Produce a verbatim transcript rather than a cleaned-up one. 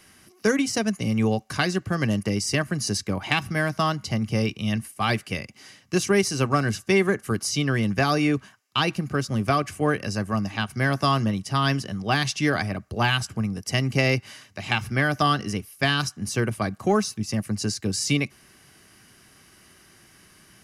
thirty-seventh Annual Kaiser Permanente San Francisco Half Marathon, ten K, and five K. This race is a runner's favorite for its scenery and value. I can personally vouch for it as I've run the half marathon many times, and last year I had a blast winning the ten K. The half marathon is a fast and certified course through San Francisco's scenic